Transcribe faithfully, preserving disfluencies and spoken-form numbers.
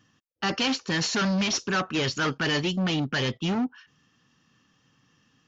Aquestes són més pròpies del paradigma imperatiu